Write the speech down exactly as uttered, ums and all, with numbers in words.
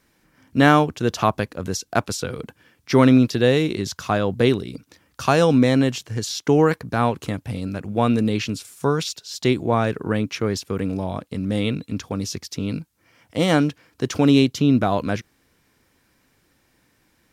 Now to the topic of this episode. Joining me today is Kyle Bailey. Kyle managed the historic ballot campaign that won the nation's first statewide ranked choice voting law in Maine in twenty sixteen, and the twenty eighteen ballot measure.